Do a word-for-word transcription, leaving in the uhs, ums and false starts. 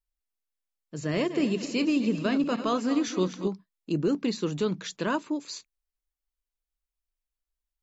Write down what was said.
За это Евсевий едва не попал за решетку и был присужден к штрафу в